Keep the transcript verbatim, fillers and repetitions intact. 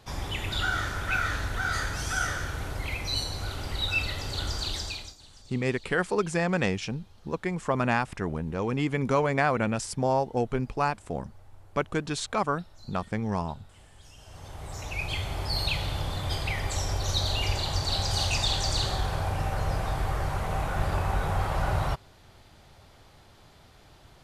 He made a careful examination, looking from an after window and even going out on a small open platform, but could discover nothing wrong.